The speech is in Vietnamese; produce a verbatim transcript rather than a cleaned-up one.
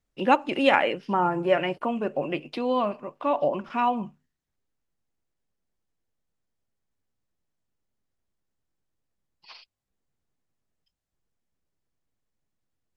Gấp dữ vậy mà dạo này công việc ổn định chưa? Rồi có ổn không?